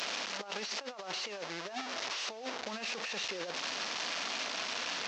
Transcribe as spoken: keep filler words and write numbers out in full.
La resta de la seva vida fou una successió de